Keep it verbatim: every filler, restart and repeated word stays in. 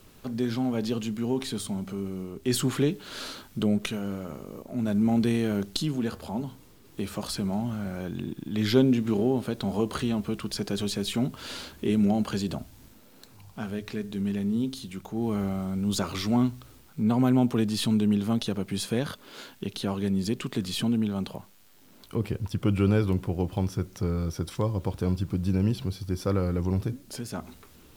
des gens, on va dire, du bureau qui se sont un peu essoufflés. Donc, euh, on a demandé euh, qui voulait reprendre. Et forcément, euh, les jeunes du bureau, en fait, ont repris un peu toute cette association, et moi en président. Avec l'aide de Mélanie, qui, du coup, euh, nous a rejoints normalement pour l'édition de deux mille vingt, qui n'a pas pu se faire, et qui a organisé toute l'édition deux mille vingt-trois. Ok, un petit peu de jeunesse, donc pour reprendre cette, euh, cette foire, apporter un petit peu de dynamisme, c'était ça la, la volonté ? C'est ça.